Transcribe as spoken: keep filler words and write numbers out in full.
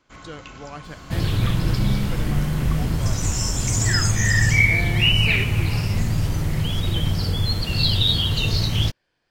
writer and